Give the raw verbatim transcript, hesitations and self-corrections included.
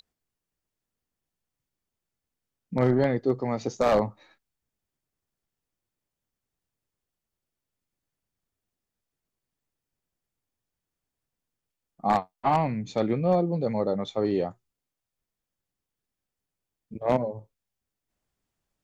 Muy bien, ¿y tú cómo has estado? Ah, ah, salió un nuevo álbum de Mora, no sabía. No,